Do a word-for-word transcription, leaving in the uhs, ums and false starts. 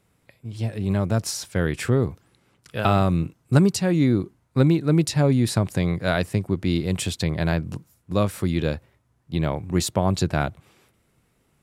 Yeah, you know, that's very true. Yeah. Um, let me tell you, let me let me tell you something that I think would be interesting, and I'd love for you to, you know, respond to that.